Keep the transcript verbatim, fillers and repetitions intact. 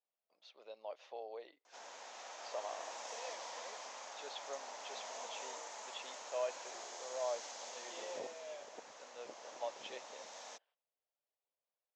within like four weeks somehow. Just from just from the cheap the cheap Thai food, the rice, the noodles, yeah. and the and like the chicken.